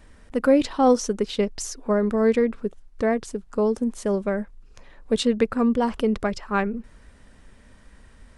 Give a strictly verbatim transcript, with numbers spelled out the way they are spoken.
The great hulls of the ships were embroidered with threads of gold and silver, which had become blackened by time.